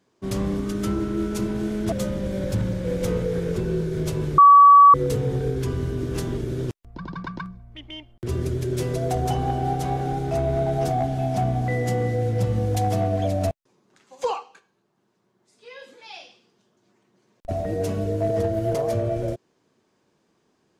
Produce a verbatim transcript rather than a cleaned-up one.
Beep, beep. Fuck! Excuse me!